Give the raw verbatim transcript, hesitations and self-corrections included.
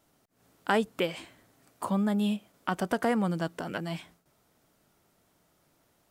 愛ってこんなに温かいものだったんだね。